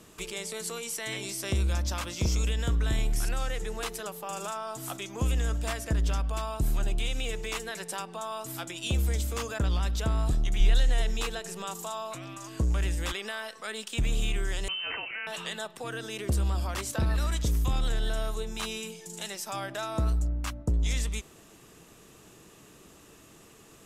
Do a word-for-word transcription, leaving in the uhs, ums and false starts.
You can't swim, so he's saying. You say you got choppers, you shooting them blanks. I know they been waiting till I fall off. I be moving them past, gotta drop off. Wanna give me a Benz, not to top off. I be eating French food, got a locked jaw. You be yelling at me like it's my fault, but it's really not. Brody, keep it heater in it. And I poured a liter till my heart is stopped. I know that you fall in love with me, and it's hard, dog. You used to be